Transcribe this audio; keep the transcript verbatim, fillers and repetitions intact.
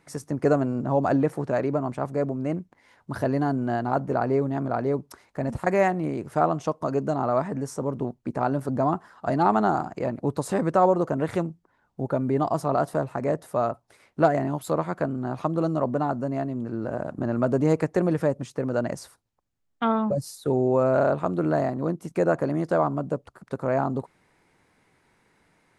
سيستم كده من هو مألفه تقريبا، ومش عارف جايبه منين، مخلينا ن- نعدل عليه ونعمل عليه. كانت حاجه يعني فعلا شاقه جدا على واحد لسه برضو بيتعلم في الجامعه. اي نعم انا يعني، والتصحيح بتاعه برضو كان رخم، وكان بينقص على اتفه الحاجات. ف لا يعني هو بصراحه كان الحمد لله ان ربنا عداني يعني من ال- من الماده دي. هي كانت الترم اللي فات مش الترم ده، انا اسف. اه. بس والحمد لله يعني. وانت كده كلميني طيب عن ماده بتك- بتكرهيها عندكم.